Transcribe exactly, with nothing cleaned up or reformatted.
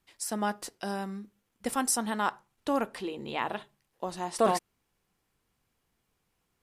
Som att um, det fanns sådana här torklinjer och så här stopp.